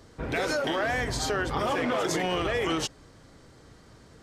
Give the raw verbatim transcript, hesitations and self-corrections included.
That's Bragg's church. I'm not going